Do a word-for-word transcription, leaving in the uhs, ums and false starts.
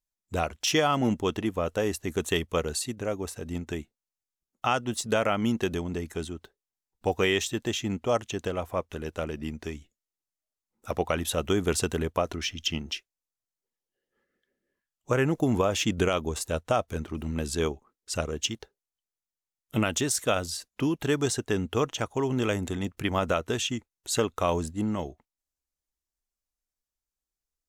Dar ce am împotriva ta este că ți-ai părăsit dragostea dintâi. Adu-ți dar aminte de unde ai căzut. Pocăiește-te și întoarce-te la faptele tale dintâi. Apocalipsa doi, versetele patru și cinci. Oare nu cumva și dragostea ta pentru Dumnezeu s-a răcit? În acest caz, tu trebuie să te întorci acolo unde l-ai întâlnit prima dată și să-L cauți din nou.